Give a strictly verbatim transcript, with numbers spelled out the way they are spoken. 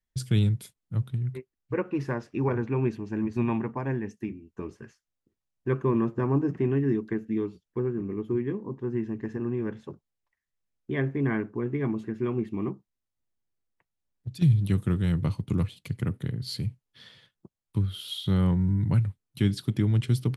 Es creyente. Ok, ok. Sí, pero quizás igual es lo mismo, es el mismo nombre para el destino. Entonces, lo que unos llaman destino, yo digo que es Dios pues haciendo lo suyo, otros dicen que es el universo. Y al final, pues digamos que es lo mismo, ¿no? Sí, yo creo que bajo tu lógica, creo que sí. Pues um, bueno, yo he discutido mucho esto